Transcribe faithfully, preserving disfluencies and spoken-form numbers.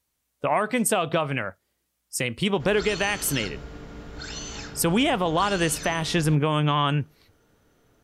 The Arkansas governor saying people better get vaccinated. So we have a lot of this fascism going on.